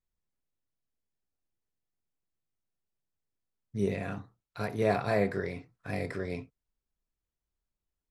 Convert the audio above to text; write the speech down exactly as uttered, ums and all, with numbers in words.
Yeah. Uh, yeah, I agree. I agree.